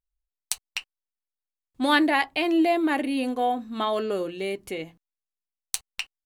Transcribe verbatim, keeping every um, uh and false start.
Mwanda en le maringo ma oloyo lee tee.